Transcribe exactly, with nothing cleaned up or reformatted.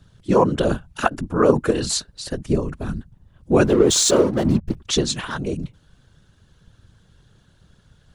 "Yonder, at the broker's," said the old man, "where there are so many pictures hanging."